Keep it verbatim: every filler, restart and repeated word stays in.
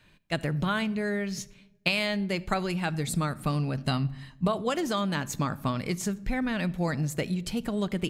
got their binders, and they probably have their smartphone with them. But what is on that smartphone? It's of paramount importance that you take a look at the